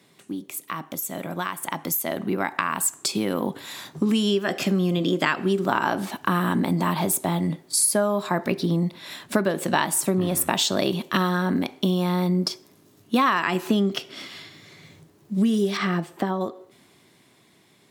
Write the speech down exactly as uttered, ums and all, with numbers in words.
week's episode or last episode, we were asked to leave a community that we love. Um, and that has been so heartbreaking for both of us, for me especially. Um, and yeah, I think we have felt